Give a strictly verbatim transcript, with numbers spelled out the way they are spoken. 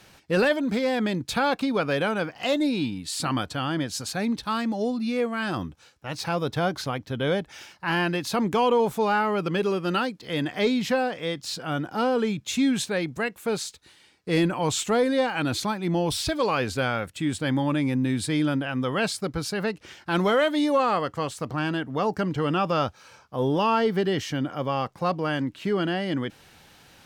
eleven p m in Turkey, where they don't have any summertime. It's the same time all year round. That's how the Turks like to do it. And it's some god-awful hour of the middle of the night in Asia. It's an early Tuesday breakfast in Australia and a slightly more civilized hour of Tuesday morning in New Zealand and the rest of the Pacific. And wherever you are across the planet, welcome to another live edition of our Clubland Q and A in which